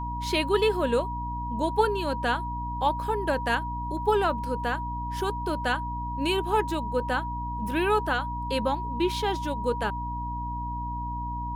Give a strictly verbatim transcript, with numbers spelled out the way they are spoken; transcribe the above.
সেগুলি হল গোপনীয়তা, অখণ্ডতা, উপলব্ধতা, সত্যতা, নির্ভরযোগ্যতা, দৃঢ়তা এবং বিশ্বাসযোগ্যতা।